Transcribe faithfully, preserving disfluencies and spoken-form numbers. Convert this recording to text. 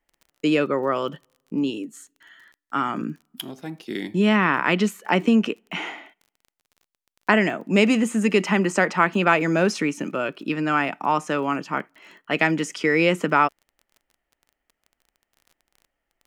the yoga world needs. Um, well, thank you. Yeah, I just, I think, I don't know, maybe this is a good time to start talking about your most recent book, even though I also want to talk, like, I'm just curious about